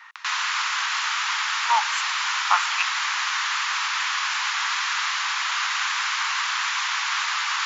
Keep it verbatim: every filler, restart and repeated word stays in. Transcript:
Новости последние.